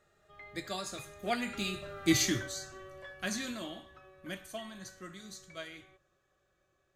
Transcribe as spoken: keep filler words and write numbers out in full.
because of quality issues. As you know, metformin is produced by